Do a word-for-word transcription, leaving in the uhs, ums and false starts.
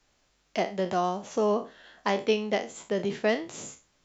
at the door so I think that's the difference